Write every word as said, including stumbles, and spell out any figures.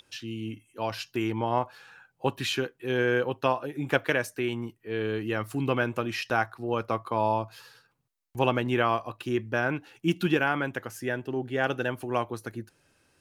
vallási-as téma, ott is ö, ott a, inkább keresztény ö, ilyen fundamentalisták voltak a, valamennyire a, a képben. Itt ugye rámentek a szientológiára, de nem foglalkoztak itt